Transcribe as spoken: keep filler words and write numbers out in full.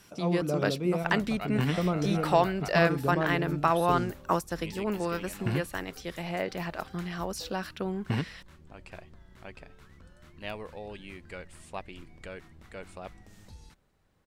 die wir zum Beispiel noch anbieten, die kommt ähm, von einem Bauern aus der Region, wo wir wissen, wie er seine Tiere hält. Er hat auch noch eine Hausschlachtung. Mhm. Okay, okay. Now we're all you goat flappy goat goat flap.